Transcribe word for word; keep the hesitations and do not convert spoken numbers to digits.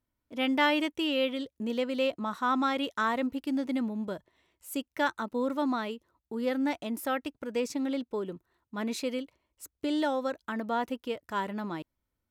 രണ്ടായിരത്തിഏഴിൽ നിലവിലെ മഹാമാരി ആരംഭിക്കുന്നതിന് മുമ്പ് സിക്ക അപൂർവമായി ഉയർന്ന എൻസോട്ടിക് പ്രദേശങ്ങളിൽ പോലും മനുഷ്യരിൽ സ്പിൽഓവർ അണുബാധയ്ക്ക് കാരണമായി.